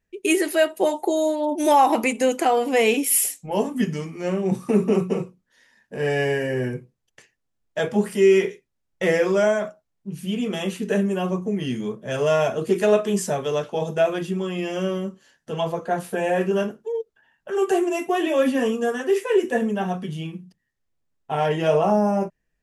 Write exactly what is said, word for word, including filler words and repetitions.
Isso foi um pouco mórbido, talvez. Mórbido? Não. É, é porque ela vira e mexe e terminava comigo. Ela, o que que ela pensava? Ela acordava de manhã, tomava café, e do nada, "Hum, eu não terminei com ele hoje ainda, né? Deixa ele terminar rapidinho." Aí ela, "Ah,